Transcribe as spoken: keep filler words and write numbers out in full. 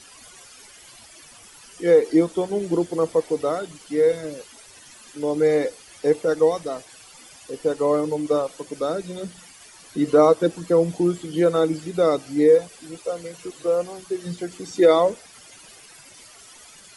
É, eu tô num grupo na faculdade que é. O nome é F H O D A. F H O é o nome da faculdade, né? E dá até porque é um curso de análise de dados. E é justamente usando a inteligência artificial